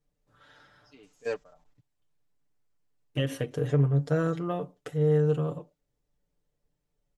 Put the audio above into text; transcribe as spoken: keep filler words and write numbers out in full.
Sí, Pedro Páramo. Perfecto, déjame anotarlo. Pedro